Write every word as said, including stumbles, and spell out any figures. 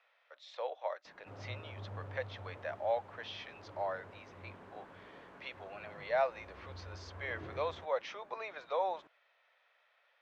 It's so hard to continue to perpetuate that all Christians are these hateful people, when in reality, the fruits of the Spirit, for those who are true believers, those